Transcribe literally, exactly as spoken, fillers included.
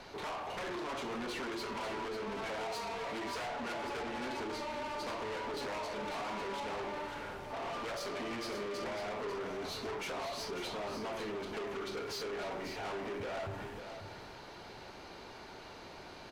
not quite as much of a mystery as it might have been in the past. The exact method that we used is something that was lost in time. There's no uh, recipes in his lab or in his workshops. There's not nothing in his papers that say how we how we did that.